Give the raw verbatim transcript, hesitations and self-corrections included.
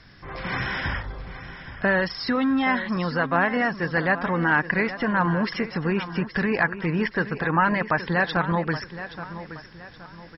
Сёння неўзабаве з ізалятару на Акрэсціна мусяць выйсці тры актывісты, затрыманыя пасля Чарнобыльскага.